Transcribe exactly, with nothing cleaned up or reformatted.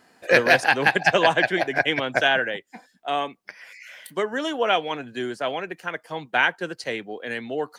the rest of the to live tweet the game on Saturday. Um, but really what I wanted to do is I wanted to kind of come back to the table in a more